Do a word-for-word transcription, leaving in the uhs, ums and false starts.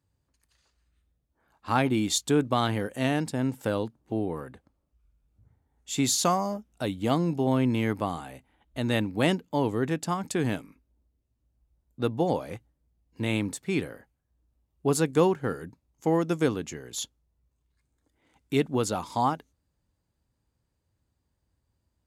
Heidi stood by her aunt and felt bored. She saw a young boy nearby and then went over to talk to him. The boy, named Peter, was a goatherd for the villagers. It was a hot